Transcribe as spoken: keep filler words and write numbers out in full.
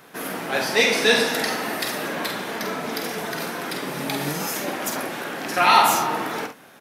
Als nächstes Gras.